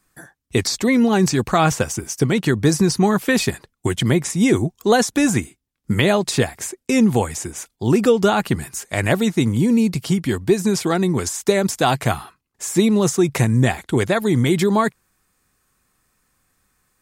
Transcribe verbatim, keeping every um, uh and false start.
It streamlines your processes to make your business more efficient, which makes you less busy. Mail checks, invoices, legal documents, and everything you need to keep your business running with Stamps dot com. Seamlessly connect with every major market.